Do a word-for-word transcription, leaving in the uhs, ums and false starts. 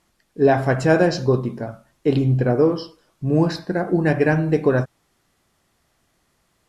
La fachada es gótica, el intradós muestra una gran decoración.